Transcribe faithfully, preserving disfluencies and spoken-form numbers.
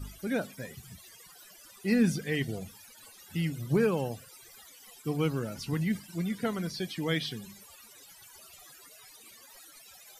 Look at that faith. Is able. He will deliver us. When you when you come in a situation